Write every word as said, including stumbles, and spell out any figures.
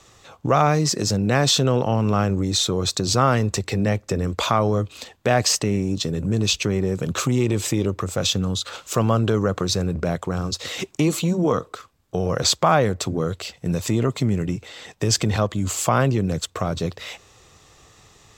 Rise is a national online resource designed to connect and empower backstage and administrative and creative theater professionals from underrepresented backgrounds. If you work or aspire to work in the theater community, this can help you find your next project